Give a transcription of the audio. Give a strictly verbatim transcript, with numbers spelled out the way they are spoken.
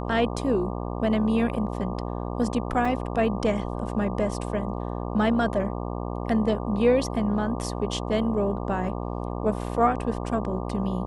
I too, when a mere infant, was deprived by death of my best friend, my mother, and the years and months which then rolled by were fraught with trouble to me.